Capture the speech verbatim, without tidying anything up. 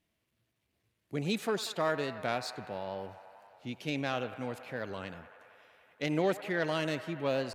When he first started basketball, he came out of North Carolina. In North Carolina, he was